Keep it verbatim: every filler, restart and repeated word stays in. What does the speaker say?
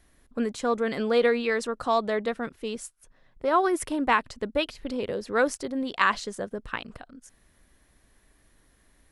When the children in later years recalled their different feasts, they always came back to the baked potatoes roasted in the ashes of the pine cones.